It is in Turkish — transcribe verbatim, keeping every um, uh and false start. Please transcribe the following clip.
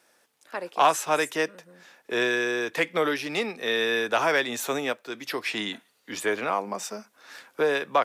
Hareketsiz. Az hareket, hı hı. E, teknolojinin e, daha evvel insanın yaptığı birçok şeyi üzerine alması ve bak